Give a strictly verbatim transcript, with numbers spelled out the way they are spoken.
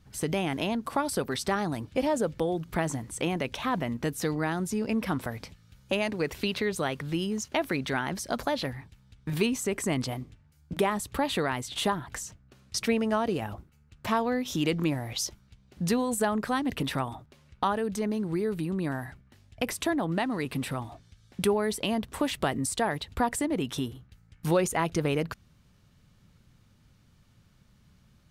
Sedan and crossover styling, it has a bold presence and a cabin that surrounds you in comfort. And with features like these, every drive's a pleasure. V six engine, gas pressurized shocks, streaming audio, power heated mirrors, dual zone climate control, auto dimming rear view mirror, external memory control, doors and push button start proximity key, voice activated